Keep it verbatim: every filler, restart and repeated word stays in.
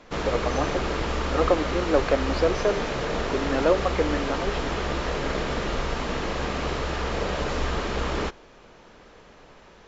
ده رقم واحد. رقم اتنين لو كان مسلسل كنا لو ما كملناهوش